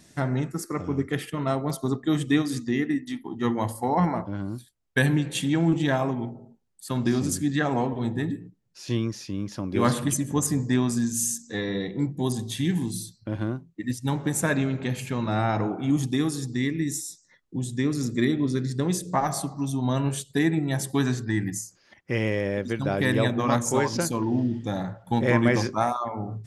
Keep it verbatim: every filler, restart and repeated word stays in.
ferramentas para poder Aham, questionar algumas coisas, porque os deuses dele, de, de alguma forma, aham. permitiam o diálogo. São deuses Sim. que dialogam, entende? Sim, sim, são Eu deuses acho que que se tipo. fossem deuses é, impositivos, Aham, eles não pensariam em questionar, ou- e os deuses deles, os deuses gregos, eles dão espaço para os humanos terem as coisas deles. é Eles não verdade. E querem alguma adoração coisa. absoluta, É, controle mas total.